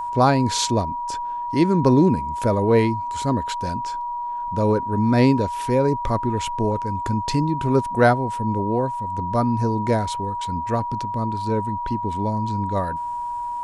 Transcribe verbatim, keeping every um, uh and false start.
Flying slumped. Even ballooning fell away to some extent, though it remained a fairly popular sport and continued to lift gravel from the wharf of the Bun Hill Gasworks and drop it upon deserving people's lawns and gardens.